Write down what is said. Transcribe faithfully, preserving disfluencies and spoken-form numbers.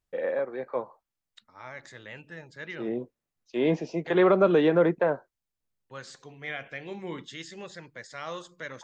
Eh, viejo. Ah, excelente, en serio. Sí, sí, sí, sí. ¿Qué libro andas leyendo ahorita? Pues con- mira, tengo muchísimos empezados, pero